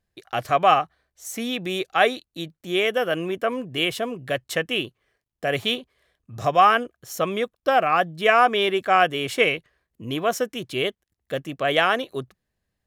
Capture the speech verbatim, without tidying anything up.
अथवा C B I इत्येतदन्वितं देशं गच्छति तर्हि भवान् संयुक्तराज्यामेरिकादेशे निवसति चेत् कतिपयानि उत्पाद्यानि